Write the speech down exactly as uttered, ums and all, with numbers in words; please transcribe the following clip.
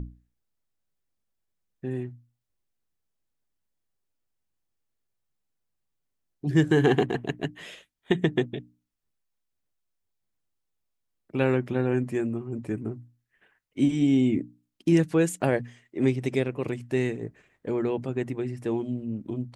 Sí. Claro, claro, entiendo, entiendo. Y, y después, a ver, me dijiste que recorriste Europa, ¿qué tipo hiciste un, un